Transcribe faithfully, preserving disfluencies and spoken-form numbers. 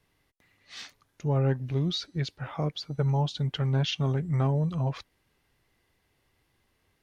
Tuareg blues is perhaps the most internationally known of